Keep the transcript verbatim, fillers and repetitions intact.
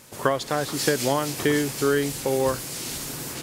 Cross ties, he said one, two, three, four.